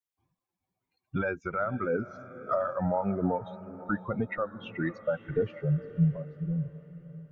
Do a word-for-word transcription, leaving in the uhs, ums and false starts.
Les Rambles are among the most frequently traveled streets by pedestrians in Barcelona.